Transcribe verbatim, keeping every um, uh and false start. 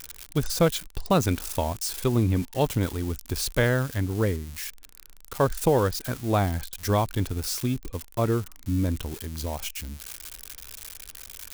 With such pleasant thoughts filling him alternately with despair and rage, Carthoris at last dropped into the sleep of utter mental exhaustion.